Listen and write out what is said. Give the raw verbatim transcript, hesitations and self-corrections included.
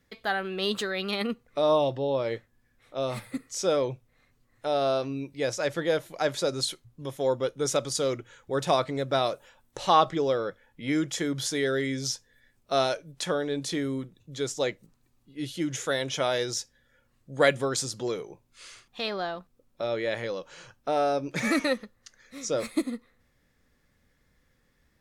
that I'm majoring in. Oh boy. Uh, so, um, yes, I forget if I've said this before, but this episode we're talking about popular YouTube series, uh, turned into just like a huge franchise, Red versus Blue. Halo. Oh yeah, Halo. Um, so,